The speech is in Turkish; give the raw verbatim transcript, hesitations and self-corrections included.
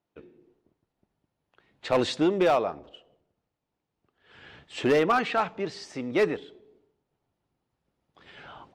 Çalıştığım bir alandır. Süleyman Şah bir simgedir.